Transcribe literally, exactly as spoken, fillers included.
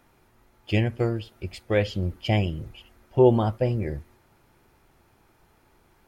Jennifer's expression changed. "Pull my finger."